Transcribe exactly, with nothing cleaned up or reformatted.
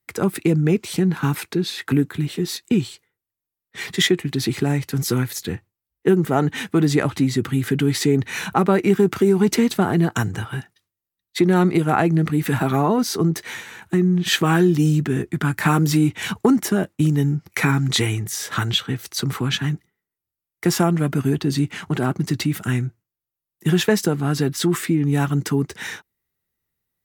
auf ihr mädchenhaftes, glückliches Ich. Sie schüttelte sich leicht und seufzte. Irgendwann würde sie auch diese Briefe durchsehen, aber ihre Priorität war eine andere. Sie nahm ihre eigenen Briefe heraus, und ein Schwall Liebe überkam sie. Unter ihnen kam Janes Handschrift zum Vorschein. Cassandra berührte sie und atmete tief ein. Ihre Schwester war seit so vielen Jahren tot.